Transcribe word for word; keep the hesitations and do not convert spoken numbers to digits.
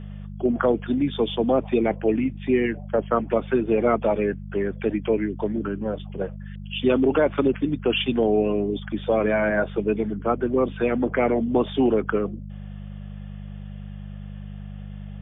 cum că au trimis o somație la poliție ca să amplaseze radare pe teritoriul comunei noastre. Și i-am rugat să ne trimită și nouă scrisoarea aia să vedem într-adevăr, să ia măcar o măsură că